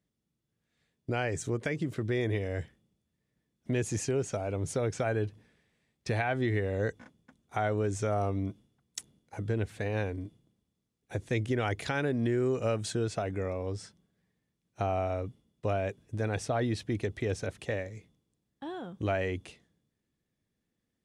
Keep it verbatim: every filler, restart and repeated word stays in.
Nice. Well, thank you for being here. Missy Suicide, I'm so excited to have you here. I was, um, I've been a fan. I think, you know, I kind of knew of Suicide Girls, uh, but then I saw you speak at P S F K. Oh. Like,